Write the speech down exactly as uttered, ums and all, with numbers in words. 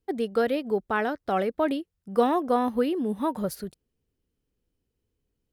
ଦିଗରେ ଗୋପାଳ ତଳେ ପଡ଼ି ଗଁ ଗଁ ହୋଇ ମୁହଁ ଘଷୁଛି।